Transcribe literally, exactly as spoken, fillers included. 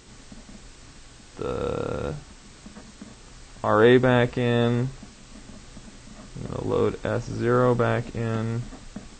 the R A back in. I'm going to load S zero back in.